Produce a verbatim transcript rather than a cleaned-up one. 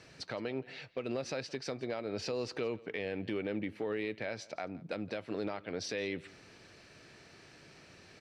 it's coming. But unless I stick something on an oscilloscope and do an M D Fourier test, I'm, I'm definitely not going to save